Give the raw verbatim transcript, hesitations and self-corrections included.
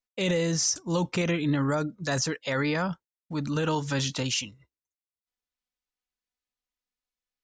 It is located in a rugged desert area with little vegetation.